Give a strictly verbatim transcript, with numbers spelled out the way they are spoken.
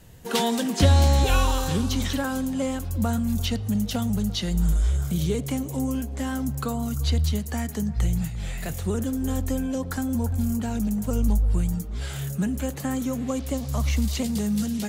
còn mình chơi luôn chỉ tràn lép bằng chất mình trong bên trên dễ tiếng u tam co chết chia tay tân tình cả thua đâm na từ lúc khăng một đôi mình vơi một quỳnh mình phải thay dùng quay tiếng óc chung trên đời mình